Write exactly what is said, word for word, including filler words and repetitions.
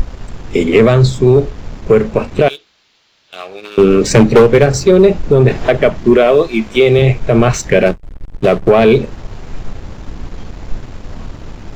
y llevan su cuerpo astral a un centro de operaciones donde está capturado y tiene esta máscara, la cual